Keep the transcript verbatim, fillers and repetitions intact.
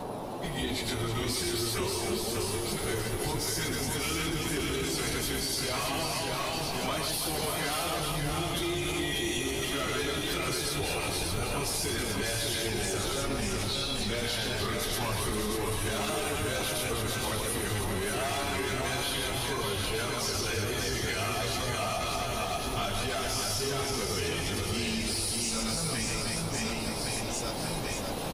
Aviação também.